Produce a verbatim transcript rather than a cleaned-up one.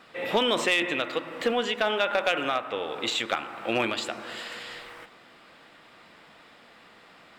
本の整理というのはとっても時間がかかるなといっしゅうかん思いました。